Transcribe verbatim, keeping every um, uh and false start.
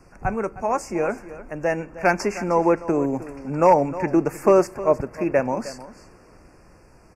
I'm going to pause here and then transition over to GNOME to do the first of the three demos.